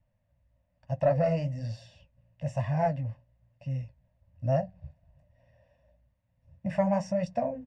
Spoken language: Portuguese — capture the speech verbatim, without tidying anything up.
através dessa rádio, que, né? Informações tão